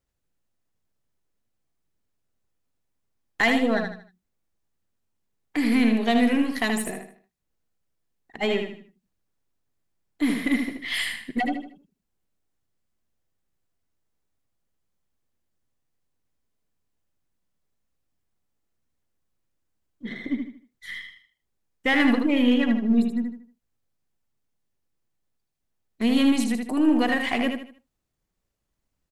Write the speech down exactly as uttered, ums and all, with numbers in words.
ايوه. المغامرون الخمسة. ايوه. ده- فعلا بصي، هي مش هي مش بتكون مجرد حاجة